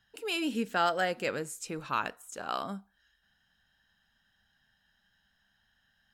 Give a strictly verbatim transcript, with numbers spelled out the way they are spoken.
I think maybe he felt like it was too hot still.